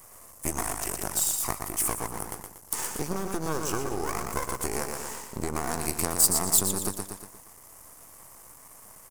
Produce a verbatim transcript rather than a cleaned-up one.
bemärkte das faktisch verwundert. Ich meinte nur so, antwortete er, indem er einige Kerzen anzündete.